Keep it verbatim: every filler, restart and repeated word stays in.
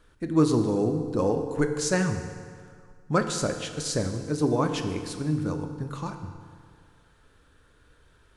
It was a low, dull, quick sound, much such a sound as a watch makes when enveloped in cotton.